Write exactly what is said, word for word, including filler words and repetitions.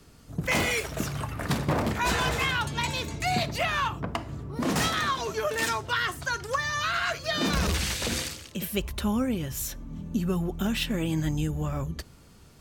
Feet! Come on now, let me feed you! No, you little bastard, where are you? If victorious, you will usher in a new world.